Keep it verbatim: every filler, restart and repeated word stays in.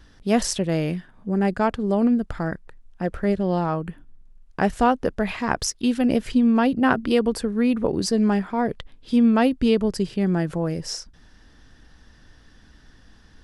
Yesterday, when I got alone in the park, I prayed aloud. I thought that perhaps, even if he might not be able to read what was in my heart, he might be able to hear my voice.